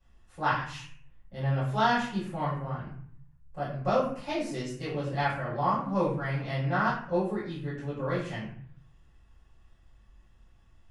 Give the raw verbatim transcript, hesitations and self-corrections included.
Flash. And in the Flash, he formed one. But in both cases, it was after long hovering and not overeager deliberation.